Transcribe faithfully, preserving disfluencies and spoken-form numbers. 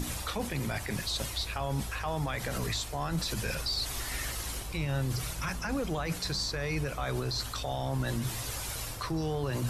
coping mechanisms. How, how am I going to respond to this? And I, I would like to say that I was calm and cool and